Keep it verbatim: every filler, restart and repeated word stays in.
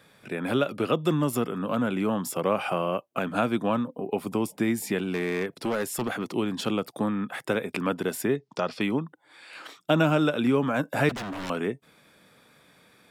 يعني هلأ بغض النظر إنه أنا اليوم صراحة I'm having one of those days يلي بتوعي الصبح بتقول إن شاء الله تكون احترقت المدرسة، بتعرفيون؟ أنا هلأ اليوم هيدا النهاري